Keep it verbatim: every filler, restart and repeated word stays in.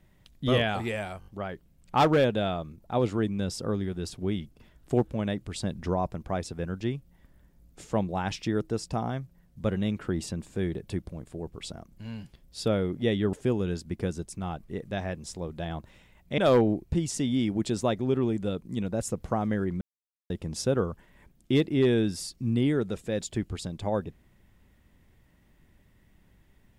Yeah. Oh, yeah. Right. I read, um, I was reading this earlier this week, four point eight percent drop in price of energy from last year at this time, but an increase in food at two point four percent. Mm. So, yeah, you'll feel it is because it's not, it, that hadn't slowed down. And, you know, P C E, which is like literally the, you know, that's the primary measure they consider, it is near the Fed's two percent target.